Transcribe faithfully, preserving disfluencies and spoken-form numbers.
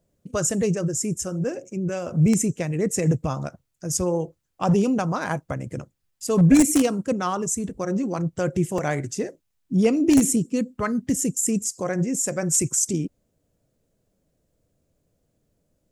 percentage of the seats வந்து இந்த B C candidates எடுப்பாங்க. ஸோ அதையும் நம்ம ஆட் பண்ணிக்கணும். ஸோ பிசிஎம்க்கு நாலு சீட் குறைஞ்சி ஒன் தேர்ட்டி ஃபோர் ஆயிடுச்சு. எம்பிசிக்கு டுவெண்ட்டி சிக்ஸ் சீட்ஸ் குறைஞ்சி செவன் சிக்ஸ்டி.